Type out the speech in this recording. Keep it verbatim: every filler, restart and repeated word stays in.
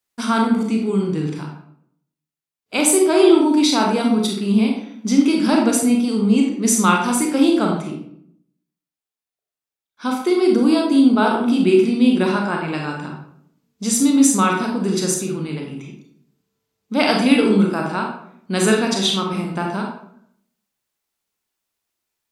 सहानुभूतिपूर्ण दिल था। ऐसे कई लोगों की शादियां हो चुकी हैं जिनके घर बसने की उम्मीद मिस मार्था से कहीं कम थी। हफ्ते में दो या तीन बार उनकी बेकरी में ग्राहक आने लगा था, जिसमें मिस मार्था को दिलचस्पी होने लगी थी। वह अधेड़ उम्र का था, नजर का चश्मा पहनता था